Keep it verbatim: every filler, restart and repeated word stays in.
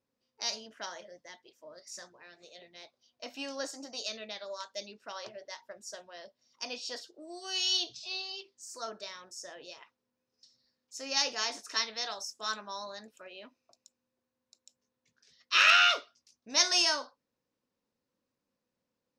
And you probably heard that before somewhere on the internet. If you listen to the internet a lot, then you probably heard that from somewhere. And it's just Ouija slowed down, so yeah. So yeah, guys, that's kind of it. I'll spawn them all in for you. Ah! Melio!